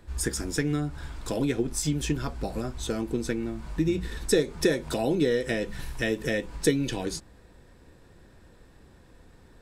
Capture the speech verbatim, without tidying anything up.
食神星啦，講嘢好尖酸刻薄啦，上官星啦，呢啲即係即係講嘢誒誒誒正財。